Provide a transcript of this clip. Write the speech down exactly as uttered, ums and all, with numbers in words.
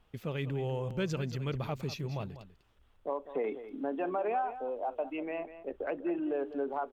ይፈቂድዎ በዝሕ እንጅምር ብሓፈሽኡ ማለት እዩ። ኦኬ መጀመርያ ኣቀዲመ እቲ ዕድል ስለዝሃብ